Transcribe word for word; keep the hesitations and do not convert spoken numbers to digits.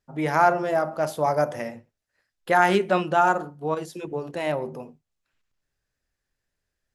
बिहार में आपका स्वागत है। क्या ही दमदार वॉइस में बोलते हैं वो तो।